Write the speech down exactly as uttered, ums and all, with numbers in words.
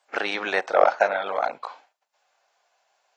Horrible trabajar en el banco.